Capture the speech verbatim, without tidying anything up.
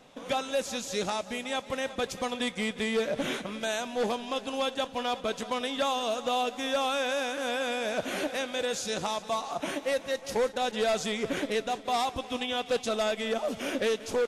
गल इस सिहाबी ने अपने बचपन की की है। मैं मुहम्मद नूं अज अपना बचपन याद आ गया है। ए मेरे सिहाबा, ए ते छोटा जिहा सी, एदा बाप दुनिया तो चला गया, ए